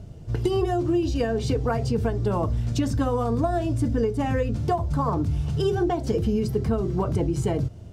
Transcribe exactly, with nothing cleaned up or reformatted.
Pinot Grigio shipped right to your front door. Just go online to Pellettieri dot com. Even better if you use the code What Debbie Said.